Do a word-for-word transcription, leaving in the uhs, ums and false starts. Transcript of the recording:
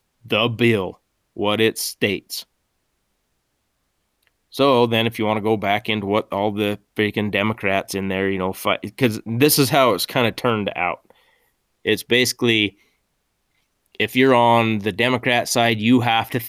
the bill, what it states. So then if you want to go back into what all the freaking Democrats in there, you know, fight, because this is how it's kind of turned out. It's basically, if you're on the Democrat side, you have to